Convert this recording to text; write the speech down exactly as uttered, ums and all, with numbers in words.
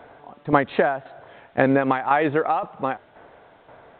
to my chest, and then my eyes are up, my